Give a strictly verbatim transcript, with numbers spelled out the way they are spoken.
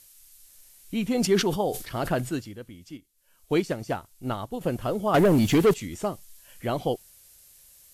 一天结束后，查看自己的笔记，回想下哪部分谈话让你觉得沮丧，然后